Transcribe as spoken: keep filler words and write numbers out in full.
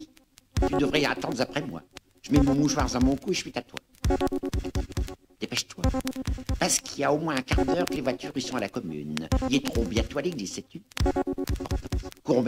Tu devrais attendre après moi. Je mets mon mouchoir dans mon cou et je suis à toi. Dépêche-toi. Parce qu'il y a au moins un quart d'heure que les voitures ils sont à la commune. Il est trop bientôt à l'église, sais-tu? Cours